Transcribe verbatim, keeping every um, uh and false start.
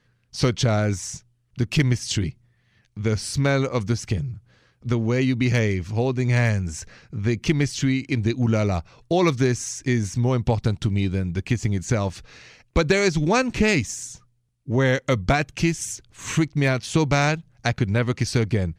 such as the chemistry, the smell of the skin, the way you behave, holding hands, the chemistry in the ulala. All of this is more important to me than the kissing itself. But there is one case where a bad kiss freaked me out so bad, I could never kiss her again.